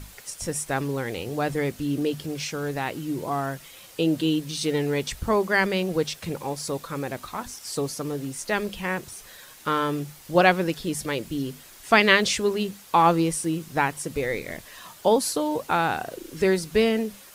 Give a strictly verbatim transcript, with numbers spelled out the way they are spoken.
to STEM learning, whether it be making sure that you are engaged in enriched programming, which can also come at a cost. So some of these STEM camps, um, whatever the case might be, financially, obviously, that's a barrier. Also, uh, there's been